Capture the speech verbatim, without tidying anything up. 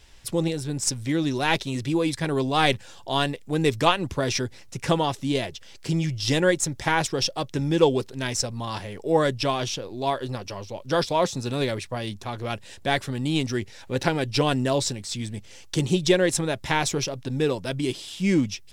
It's one thing that's been severely lacking is B Y U's kind of relied on, when they've gotten pressure, to come off the edge. Can you generate some pass rush up the middle with Naisa Mahe or a Josh Larson? Not Josh Larson. Josh Larson's another guy we should probably talk about, back from a knee injury. I'm talking about John Nelson, excuse me. Can he generate some of that pass rush up the middle? That'd be a huge,